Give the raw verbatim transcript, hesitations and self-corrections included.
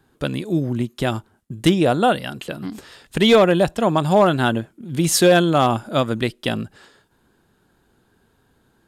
i olika delar egentligen. Mm. För det gör det lättare om man har den här visuella överblicken.